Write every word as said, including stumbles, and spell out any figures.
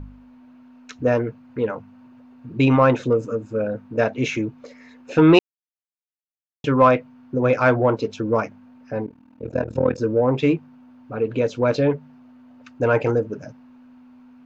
then, you know, be mindful of, of uh, that issue. For me, to write the way I want it to write, and if that voids the warranty, but it gets wetter, then I can live with that.